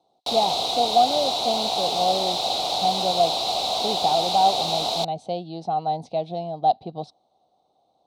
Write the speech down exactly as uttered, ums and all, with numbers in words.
Yeah, so one of the things that lawyers tend to, like, freak out about when they when I say use online scheduling and let people